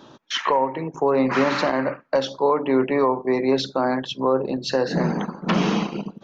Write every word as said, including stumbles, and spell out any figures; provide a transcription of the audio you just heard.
Scouting for Indians and escort duty of various kinds were incessant.